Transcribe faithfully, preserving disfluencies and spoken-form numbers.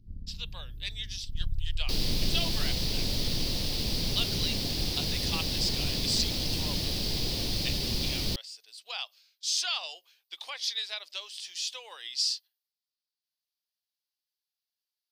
to the bird, and you're just, you're, you're done. It's over after that. Luckily, uh, they caught this guy in the secret throat, and he got arrested as well. So, the question is, out of those two stories,